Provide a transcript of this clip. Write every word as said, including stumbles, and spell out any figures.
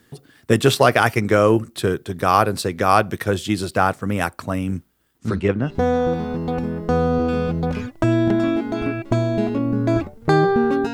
That just like I can go to, to God and say, God, because Jesus died for me, I claim forgiveness. Mm.